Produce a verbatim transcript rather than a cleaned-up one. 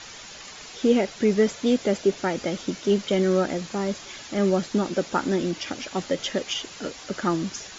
He had previously testified that he gave general advice and was not the partner in charge of the church accounts.